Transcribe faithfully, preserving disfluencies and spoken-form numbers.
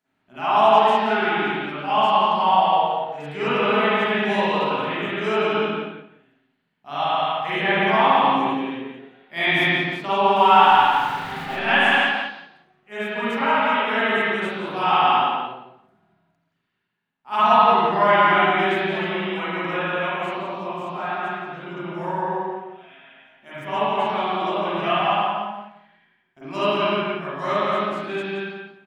And all these truths, the Apostle Paul, as good a learner as he was, he was good. Uh, he had a problem with it. And so do I. And that's, as we try to get ready for this revival, I hope we pray about this week when we let go of some of those things to the world and focus on loving God and loving our brothers and sisters.